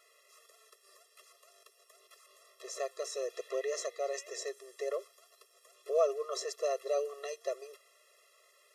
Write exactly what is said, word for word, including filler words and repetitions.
Te sacas, eh, te podría sacar este set entero, o algunos esta Dragon Knight también